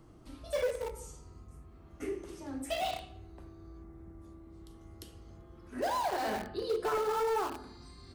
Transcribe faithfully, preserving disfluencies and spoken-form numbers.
グッションつけて。グー、いい子。